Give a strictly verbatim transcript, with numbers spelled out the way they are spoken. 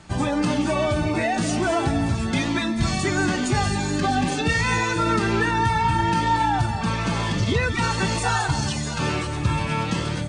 When the going gets rough, you've been put to the test, but it's never enough. You got the touch.